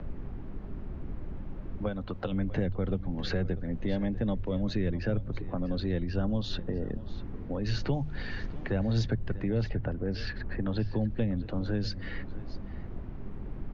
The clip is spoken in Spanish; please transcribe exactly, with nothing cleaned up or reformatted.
Bueno, totalmente de acuerdo con usted. Definitivamente no podemos idealizar, porque cuando nos idealizamos, eh, como dices tú, creamos expectativas que tal vez si no se cumplen, entonces